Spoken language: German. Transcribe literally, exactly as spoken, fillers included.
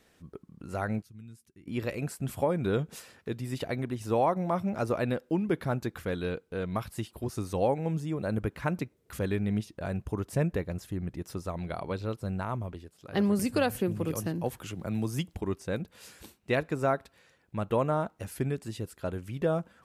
sagen zumindest ihre engsten Freunde, die sich angeblich Sorgen machen. Also eine unbekannte Quelle äh, macht sich große Sorgen um sie und eine bekannte Quelle, nämlich ein Produzent, der ganz viel mit ihr zusammengearbeitet hat. Seinen Namen habe ich jetzt leider. Ein Musik- oder Filmproduzent? Aufgeschrieben. Ein Musikproduzent. Der hat gesagt, Madonna erfindet sich jetzt gerade wieder